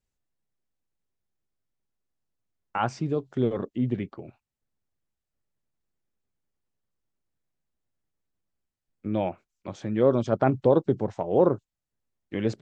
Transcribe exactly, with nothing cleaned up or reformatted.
Ácido clorhídrico. No, no señor, no sea tan torpe, por favor. Yo les